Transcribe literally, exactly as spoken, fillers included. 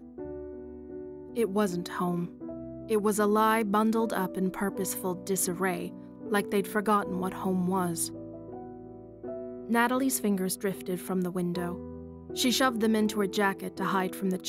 It wasn't home. It was a lie bundled up in purposeful disarray, like they'd forgotten what home was. Natalie's fingers drifted from the window. She shoved them into her jacket to hide from the